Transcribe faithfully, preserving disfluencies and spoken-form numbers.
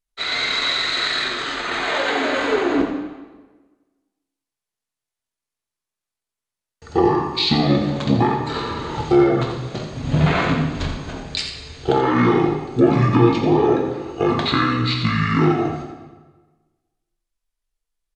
Alright, so we're back. Um, I, uh, while you guys were out, I changed the, uh,